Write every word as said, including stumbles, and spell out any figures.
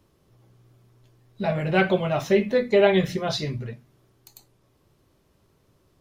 La verdad como el aceite quedan encima siempre.